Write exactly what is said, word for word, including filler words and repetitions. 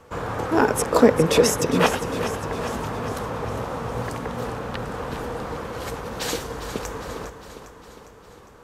That's quite interesting.